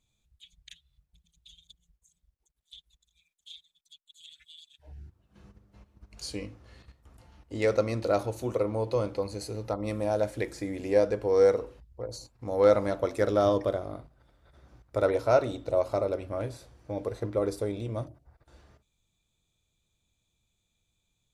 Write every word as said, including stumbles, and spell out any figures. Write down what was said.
Sí. Y yo también trabajo full remoto, entonces eso también me da la flexibilidad de poder, pues, moverme a cualquier lado para, para viajar y trabajar a la misma vez. Como por ejemplo ahora estoy en Lima.